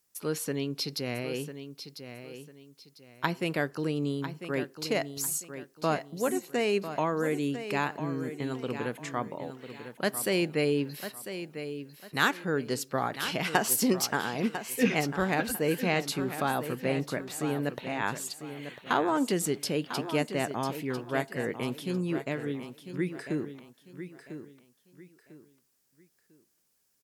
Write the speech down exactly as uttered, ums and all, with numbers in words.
listening today, listening today, listening today, I think are gleaning think great are gleaning tips. Great but tips. What if they've but already if they've gotten already in a little bit of trouble? Bit of let's trouble. say they've let's say they've not heard this broadcast in time, and perhaps they've had to file for bankruptcy in the past. How long does it take to get that off your record, and can you ever recoup? Recoup.